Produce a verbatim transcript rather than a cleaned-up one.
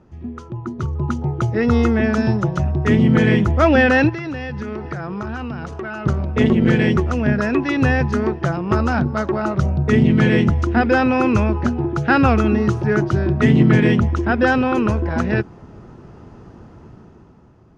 enyi mere enyi mere enyi o nwere ndị na-eje ụka ma ha na-akpa arụ enyi mere enyi o nwere ndị na-eje ụka ma na-akpakwa arụ enyi mere enyi ha bịa n'ụlọ ụka ha nọrọ n'isi oche enyi mere enyi ha bịa n'ụlọ ụka ha